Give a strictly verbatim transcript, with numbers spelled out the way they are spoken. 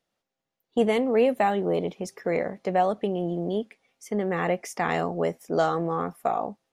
He then re-evaluated his career, developing a unique cinematic style with "L'Amour Fou".